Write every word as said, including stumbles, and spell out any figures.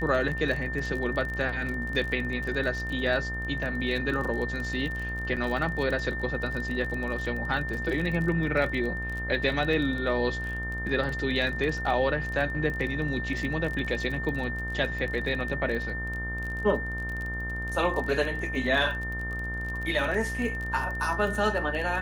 probable es que la gente se vuelva tan dependiente de las I As y también de los robots en sí, que no van a poder hacer cosas tan sencillas como lo hacíamos antes. Te doy un ejemplo muy rápido. El tema de los de los estudiantes ahora están dependiendo muchísimo de aplicaciones como ChatGPT, ¿no te parece? No, es algo completamente que ya... Y la verdad es que ha, ha avanzado de manera